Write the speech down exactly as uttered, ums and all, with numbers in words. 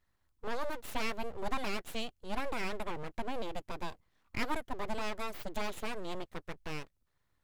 முகமது ஷாவின் முதல் ஆட்சி இரண்டு ஆண்டுகள் மட்டுமே நீடித்தது. அவருக்கு பதிலாக சுஜா ஷா நியமிக்கப்பட்டார்.